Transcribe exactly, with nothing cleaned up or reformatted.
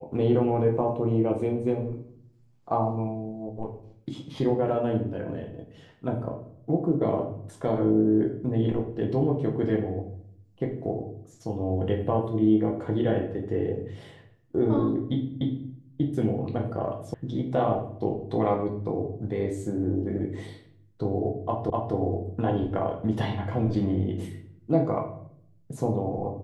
音色のレパートリーが全然、あの、ひ広がらないんだよね。なんか、僕が使う音色ってどの曲でも結構、そのレパートリーが限られてて、あ、うい、い、いつもなんか、そギターとドラムとベースと、あと、あと何かみたいな感じに、なんか、その、